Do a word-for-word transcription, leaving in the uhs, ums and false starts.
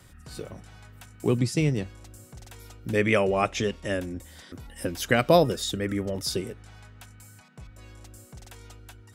So we'll be seeing you. Maybe I'll watch it and and scrap all this, so maybe you won't see it.